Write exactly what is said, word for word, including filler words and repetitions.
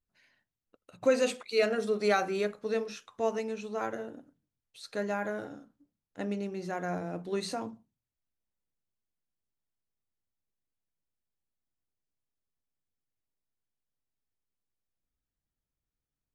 Coisas pequenas do dia a dia que podemos, que podem ajudar a, se calhar, a, a minimizar a, a poluição.